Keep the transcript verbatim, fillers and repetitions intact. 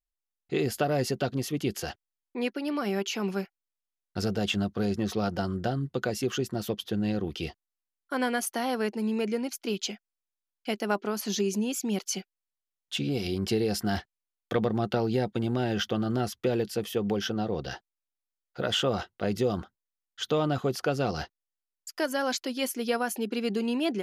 И старайся так не светиться». «Не понимаю, о чем вы», — озадаченно произнесла Дан-Дан, покосившись на собственные руки. «Она настаивает на немедленной встрече. Это вопрос жизни и смерти». «Чьей, интересно?» — пробормотал я, понимая, что на нас пялится все больше народа. «Хорошо, пойдем. Что она хоть сказала?» «Сказала, что если я вас не приведу немедля,